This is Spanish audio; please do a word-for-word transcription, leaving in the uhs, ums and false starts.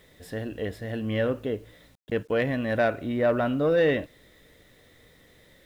Ese es el, ese es el miedo que, que puede generar. Y hablando de,